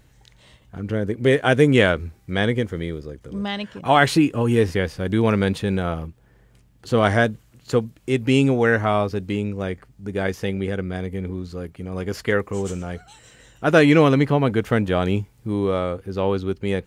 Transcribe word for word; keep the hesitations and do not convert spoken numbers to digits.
I'm trying to think. But I think, yeah, Mannequin for me was like the... Mannequin. Oh, actually, oh, yes, yes. I do want to mention... Uh, so I had... So it being a warehouse, it being like the guy saying we had a mannequin who's like, you know, like a scarecrow with a knife. I thought, you know what, let me call my good friend Johnny, who uh, is always with me at